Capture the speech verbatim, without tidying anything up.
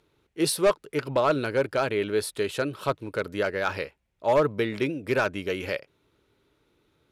اس وقت اقبال نگر کا railway station ختم کر دیا گیا ہے اور بلڈنگ گرا دی گئی ہے۔